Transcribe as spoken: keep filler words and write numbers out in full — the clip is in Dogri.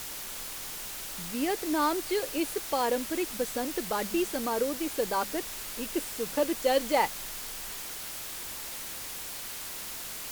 वियतनाम च इस पारंपरिक बसंत बाड्ढी समारोह् दी सदाकत इक सुखद चरज ऐ।